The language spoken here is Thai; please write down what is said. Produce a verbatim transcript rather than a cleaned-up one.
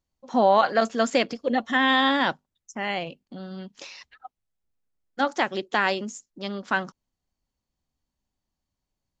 เพราะเราเราเสพที่คุณภาพใช่อืมนอกจากลิปตายังยังฟัง